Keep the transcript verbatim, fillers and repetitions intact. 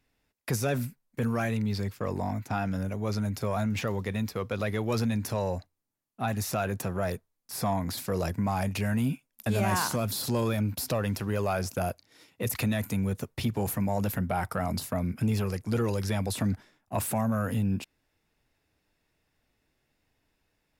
because I've been writing music for a long time, and then it wasn't until, I'm sure we'll get into it, but like it wasn't until I decided to write songs for like my journey. And yeah. then I I've slowly I'm starting to realize that it's connecting with people from all different backgrounds from, and these are like literal examples from a farmer in